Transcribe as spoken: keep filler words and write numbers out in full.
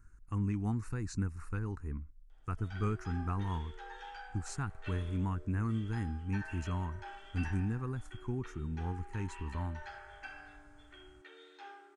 Only one face never failed him, that of Bertrand Ballard, who sat where he might now and then meet his eye, and who never left the courtroom while the case was on.